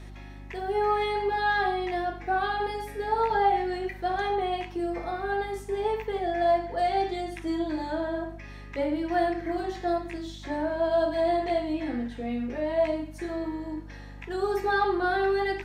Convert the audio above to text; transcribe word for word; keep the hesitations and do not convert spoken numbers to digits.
Though you ain't mine, I promise the way we find make you honestly feel like we're just in love. Baby, when push comes to shove, and baby, I'm a train wreck too. Lose my mind when it